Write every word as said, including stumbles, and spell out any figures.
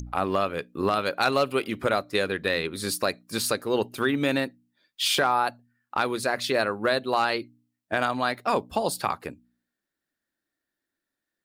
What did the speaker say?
I love it. Love it. I loved what you put out the other day. It was just like, just like a little three minute shot. I was actually at a red light and I'm like, oh, Paul's talking.